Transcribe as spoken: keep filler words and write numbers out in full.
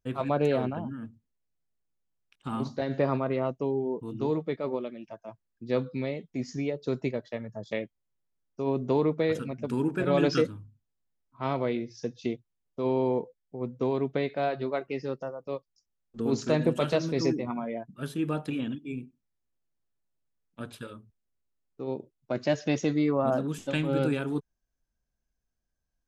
भाई पता हमारे क्या यहाँ ना, होता है ना। उस हाँ, टाइम पे हमारे यहाँ तो बोलो। दो रुपए का गोला मिलता था। जब मैं तीसरी या चौथी कक्षा में था शायद। तो दो रुपए अच्छा, मतलब दो रुपए घर का वालों मिलता से। था? हाँ भाई सच्ची। तो वो दो रुपए का जुगाड़ कैसे होता था, तो दो उस रुपए टाइम पे उस असल पचास में तो, पैसे थे हमारे यहाँ। असली बात तो ये है ना कि, अच्छा, तो पचास पैसे भी हुआ मतलब उस टाइम पे तो तब। यार वो